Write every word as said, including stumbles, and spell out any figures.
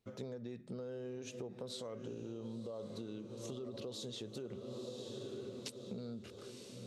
tinha dito, mas estou a pensar em mudar de fazer outra licenciatura.